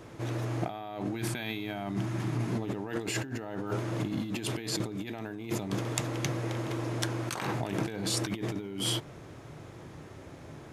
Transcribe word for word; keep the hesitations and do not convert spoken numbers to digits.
uh, with a um, like a regular screwdriver. You, you just basically get underneath them like this to get to those